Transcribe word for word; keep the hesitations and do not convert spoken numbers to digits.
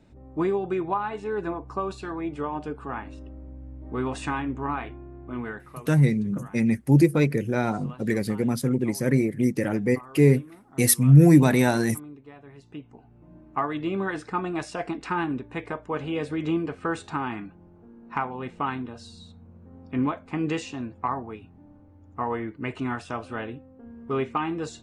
We will be wiser the closer we draw to Christ. We will shine bright when we are closer Estás to en, Christ. en Spotify, que es la aplicación que más suelo utilizar, y literal ves Our que Redeemer es muy variada. is coming to gather his people. Our Redeemer is coming a second time to pick up what he has redeemed the first time. How will he find us? In what condition are we? Are we making ourselves ready? Will he find us